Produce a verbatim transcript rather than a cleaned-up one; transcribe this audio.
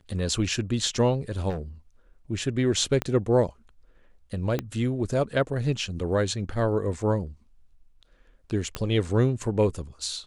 And as we should be strong at home, we should be respected abroad, and might view without apprehension the rising power of Rome. There is plenty of room for both of us.